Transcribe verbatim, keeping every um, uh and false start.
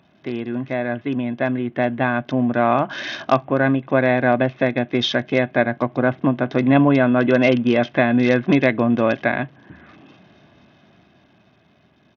térünk erre az imént említett dátumra, akkor amikor erre a beszélgetésre kértelek, akkor azt mondtad, hogy nem olyan nagyon egyértelmű, ez mire gondoltál?